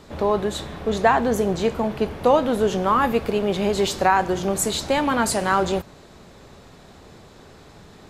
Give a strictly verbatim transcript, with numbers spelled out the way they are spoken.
Todos, os dados indicam que todos os nove crimes registrados no Sistema Nacional de